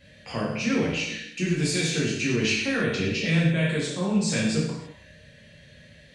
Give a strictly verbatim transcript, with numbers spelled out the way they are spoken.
part Jewish, due to the sisters' Jewish heritage and Becca's own sense of